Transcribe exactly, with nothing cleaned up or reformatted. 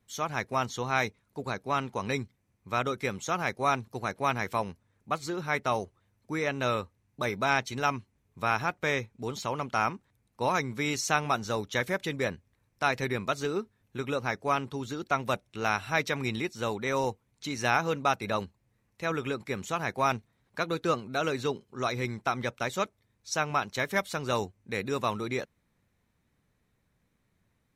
soát hải quan số hai, Cục Hải quan Quảng Ninh và đội kiểm soát hải quan, Cục Hải quan Hải Phòng bắt giữ hai tàu Q N bảy ba chín lăm và H P bốn sáu năm tám có hành vi sang mạn dầu trái phép trên biển. Tại thời điểm bắt giữ, lực lượng hải quan thu giữ tang vật là hai trăm nghìn lít dầu đê o trị giá hơn ba tỷ đồng. Theo lực lượng kiểm soát hải quan, các đối tượng đã lợi dụng loại hình tạm nhập tái xuất, sang mạn trái phép xăng dầu để đưa vào nội địa.